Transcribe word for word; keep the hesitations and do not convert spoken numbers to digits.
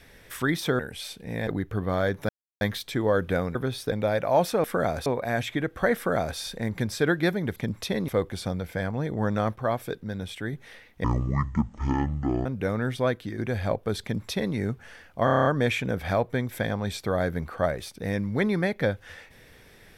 free service and we provide thanks to our donors. And I'd also for us so ask you to pray for us and consider giving to continue to focus on the family. We're a nonprofit ministry and we depend on donors like you to help us continue our mission of helping families thrive in Christ. And when you make a